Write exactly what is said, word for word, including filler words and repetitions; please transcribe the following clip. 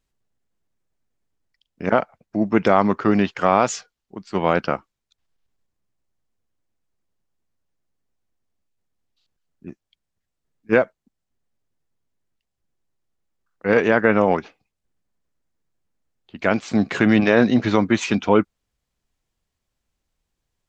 Ja, Bube, Dame, König, Gras und so weiter. Ja, ja, ja, genau. Die ganzen Kriminellen irgendwie so ein bisschen toll.